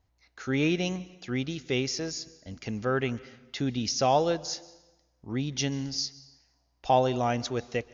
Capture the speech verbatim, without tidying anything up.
creating three D faces and converting two D solids, regions, polylines with thick